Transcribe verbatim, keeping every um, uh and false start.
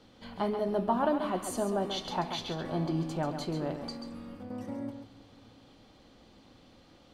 And then the bottom had so much texture and detail to it.